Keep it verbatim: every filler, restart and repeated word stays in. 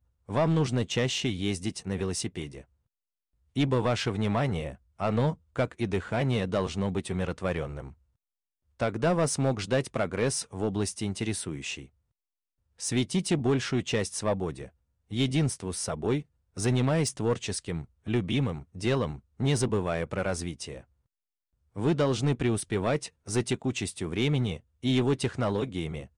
Вам нужно чаще ездить на велосипеде. Ибо ваше внимание, оно, как и дыхание, должно быть умиротворенным. Тогда вас мог ждать прогресс в области интересующей. Светите большую часть свободе, единству с собой, занимаясь творческим, любимым делом, не забывая про развитие. Вы должны преуспевать за текучестью времени и его технологиями,